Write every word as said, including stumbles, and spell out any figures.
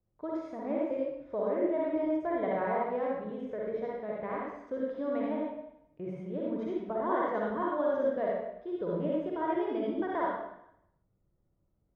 कुछ समय से फॉरेन रेमिटेंस पर लगाया गया बीस प्रतिशत का टैक्स सुर्खियों में है, इसलिए मुझे बड़ा अचंभा हुआ सुनकर कि तुम्हें इसके बारे में नहीं पता।